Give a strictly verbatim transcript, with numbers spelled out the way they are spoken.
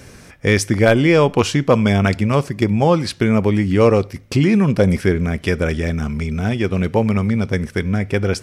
Ε, στη Γαλλία, όπως είπαμε, ανακοινώθηκε μόλις πριν από λίγη ώρα ότι κλείνουν τα νυχτερινά κέντρα για ένα μήνα. Για τον επόμενο μήνα τα νυχτερινά κέντρα